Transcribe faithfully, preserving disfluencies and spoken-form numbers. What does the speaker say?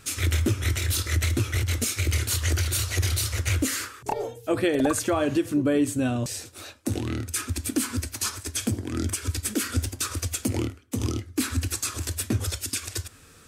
Okay, let's try a different bass now.